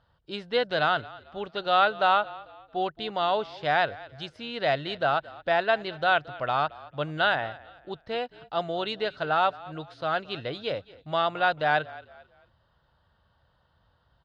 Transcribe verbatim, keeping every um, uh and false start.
इसदे दुरान पुर्तगाल दा पोर्टिमाओ शैह्‌र, जिसी रैली दा पैह्‌ला निर्धारत पड़ाऽ बनना ऐ, उत्थै अमौरी दे खलाफ नुकसान गी लेइयै मामला दायर